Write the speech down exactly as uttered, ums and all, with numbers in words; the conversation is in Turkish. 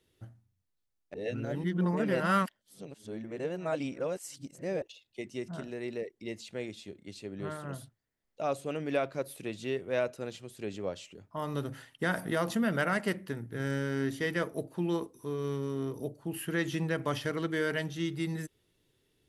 Eee, Öyle bir Nalino öyle evet. ha. Bunu söylemeli ve Nalino ve şirket Ha, yetkilileriyle iletişime geçiyor, ha. geçebiliyorsunuz. Daha sonra mülakat süreci veya tanışma süreci başlıyor. Anladım. Ya Yalçın Bey merak ettim. Ee, şeyde okulu e, okul sürecinde başarılı bir öğrenciydiniz.